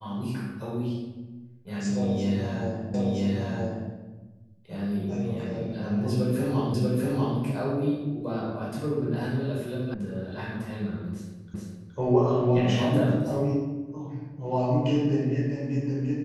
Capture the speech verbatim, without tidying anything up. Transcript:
عميق قوي. يعني سمعت اه سمعت يعني اه يعني ايوه يعني فعلا انا بالنسبه لي فيلم بالنسبه لي فيلم عميق قوي، وب- وبعتبره من اهم الافلام ل- لاحمد حلمي عامه. هو هو يعني مش حتى عميق قوي، هو عميق جدا جدا جدا